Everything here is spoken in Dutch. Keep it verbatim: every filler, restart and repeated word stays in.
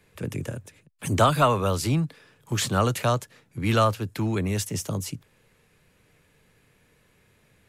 twintig dertig. En dan gaan we wel zien hoe snel het gaat. Wie laten we toe in eerste instantie?